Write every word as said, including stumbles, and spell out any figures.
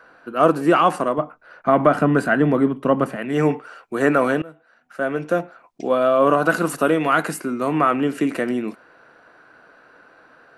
الارض دي عفره بقى، هقعد بقى اخمس عليهم واجيب التراب في عينيهم وهنا وهنا، فاهم انت؟ واروح داخل في طريق معاكس للي هم عاملين فيه الكمين.